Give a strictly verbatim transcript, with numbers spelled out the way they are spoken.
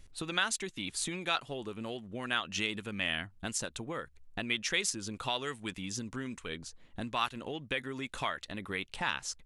So the master thief soon got hold of an old worn-out jade of a mare and set to work, and made traces and collar of withies and broom twigs, and bought an old beggarly cart and a great cask,